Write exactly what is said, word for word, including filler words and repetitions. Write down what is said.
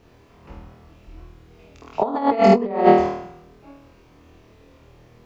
Он опять гуляет.